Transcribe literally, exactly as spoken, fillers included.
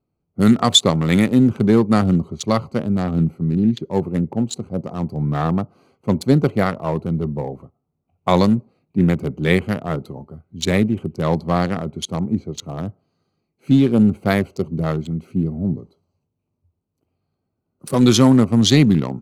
Hun afstammelingen, ingedeeld naar hun geslachten en naar hun families, overeenkomstig het aantal namen, van twintig jaar oud en erboven. Allen die met het leger uittrokken, zij die geteld waren uit de stam Issachar, vierenvijftigduizend vierhonderd. Van de zonen van Zebulon,